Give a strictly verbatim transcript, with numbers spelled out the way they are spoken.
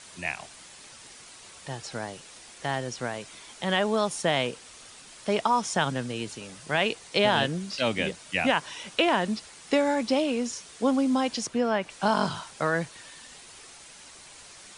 now. That's right. That is right. And I will say, they all sound amazing, right? And so good. Yeah. Yeah. And there are days when we might just be like, oh, or